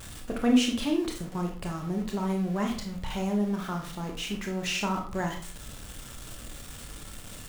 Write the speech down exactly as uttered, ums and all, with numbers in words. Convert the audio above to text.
But when she came to the white garment, lying wet and pale in the half-light, she drew a sharp breath.